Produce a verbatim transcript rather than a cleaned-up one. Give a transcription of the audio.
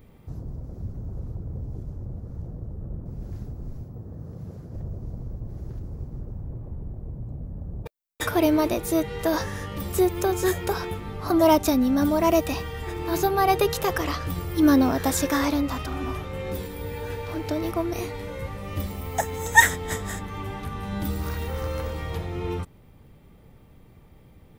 これまでずっとずっとずっとホムラちゃんに守られて望まれてきたから今の私があるんだと思う。本当にごめん。